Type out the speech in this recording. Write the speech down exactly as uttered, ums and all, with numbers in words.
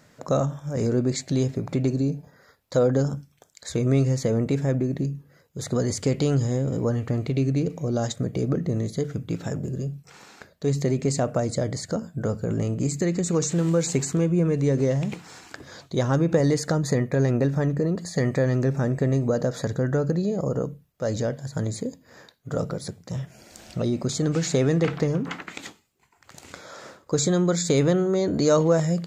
आपका एरोबिक्स के लिए फिफ्टी डिग्री, थर्ड स्विमिंग है सेवेंटी फाइव डिग्री, उसके बाद स्केटिंग है वन ट्वेंटी डिग्री और लास्ट में टेबल टेनिस है फिफ्टी फाइव डिग्री। तो इस तरीके से आप पाई चार्ट इसका ड्रॉ कर लेंगे। इस तरीके से क्वेश्चन नंबर सिक्स में भी हमें दिया गया है। तो यहाँ भी पहले इसका हम सेंट्रल एंगल फाइंड करेंगे। सेंट्रल एंगल फाइंड करने के बाद आप सर्कल ड्रॉ करिए और पाई चार्ट आसानी से ड्रॉ कर सकते हैं। आइए क्वेश्चन नंबर सेवन देखते हैं हम। क्वेश्चन नंबर सेवन में दिया हुआ है